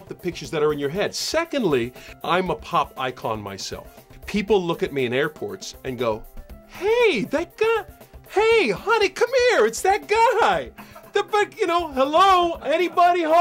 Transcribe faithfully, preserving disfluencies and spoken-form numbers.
the pictures that are in your head. Secondly, I'm a pop icon myself. People look at me in airports and go, hey, that guy, hey, honey, come here, it's that guy. The, you know, hello, anybody home?